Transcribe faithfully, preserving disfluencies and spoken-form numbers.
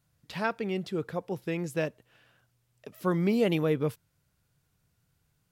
tapping into a couple things that, for me anyway, before